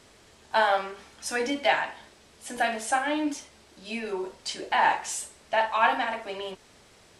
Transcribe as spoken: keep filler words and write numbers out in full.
Um, so I did that. Since I've assigned u to x, that automatically means